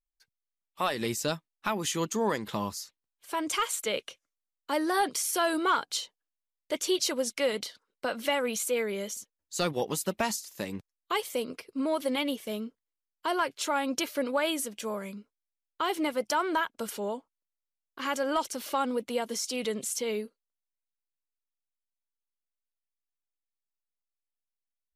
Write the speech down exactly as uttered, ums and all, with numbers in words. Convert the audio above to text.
Hi, Lisa. How was your drawing class? Fantastic. I learnt so much. The teacher was good, but very serious. So what was the best thing? I think, more than anything, I liked trying different ways of drawing. I've never done that before. I had a lot of fun with the other students too.